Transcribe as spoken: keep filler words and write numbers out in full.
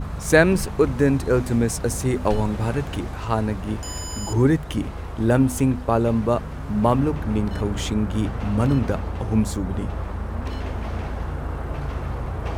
ꯁꯦꯝꯁ-ꯎꯗ-ꯗꯤꯟ ꯏꯜꯇꯨꯠꯃꯤꯁ ꯑꯁꯤ ꯑꯋꯥꯡ ꯚꯥꯔꯠꯀꯤ ꯍꯥꯟꯅꯒꯤ ꯘꯨꯔꯤꯗꯀꯤ ꯂꯝꯁꯤꯡ ꯄꯥꯜꯂꯝꯕ ꯃꯥꯝꯂꯨꯛ ꯅꯤꯡꯊꯧꯁꯤꯡꯒꯤ ꯃꯅꯨꯡꯗ ꯑꯍꯨꯝꯁꯨꯕꯅꯤ꯫